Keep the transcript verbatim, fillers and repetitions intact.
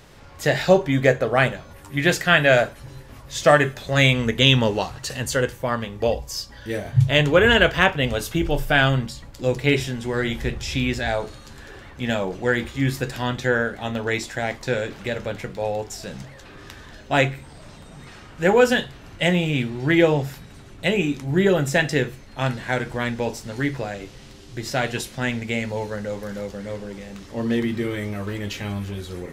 to help you get the Rhino. You just kind of started playing the game a lot and started farming bolts. Yeah. And what ended up happening was people found locations where you could cheese out, you know, where you could use the taunter on the racetrack to get a bunch of bolts. And, like, there wasn't any real, any real incentive on how to grind bolts in the replay besides just playing the game over and over and over and over again. Or maybe doing arena challenges or whatever.